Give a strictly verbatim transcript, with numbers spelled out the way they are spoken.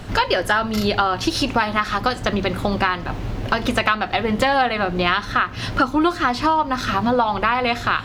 ก็เดี๋ยวจะมีเอ่อที่คิดไว้นะคะก็จะมีเป็นโครงการแบบกิจกรรมแบบแอดเวนเจอร์อะไรแบบนี้ค่ะเผื่อคุณลูกค้าชอบนะคะมาลองได้เลยค่ะ